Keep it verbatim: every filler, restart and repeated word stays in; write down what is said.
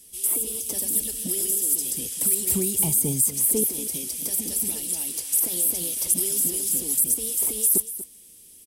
C doesn't look will sort it. Three three S's. C sorted doesn't look right. Say it. Say it. Will will sort it. See it. See it.